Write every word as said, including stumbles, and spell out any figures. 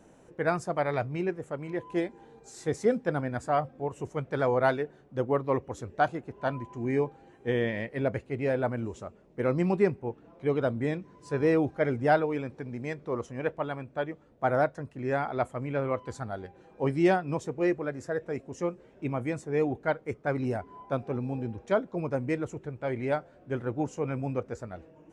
Esperanza para las miles de familias que se sienten amenazadas por sus fuentes laborales de acuerdo a los porcentajes que están distribuidos eh, en la pesquería de la merluza. Pero al mismo tiempo creo que también se debe buscar el diálogo y el entendimiento de los señores parlamentarios para dar tranquilidad a las familias de los artesanales. Hoy día no se puede polarizar esta discusión y más bien se debe buscar estabilidad, tanto en el mundo industrial como también la sustentabilidad del recurso en el mundo artesanal.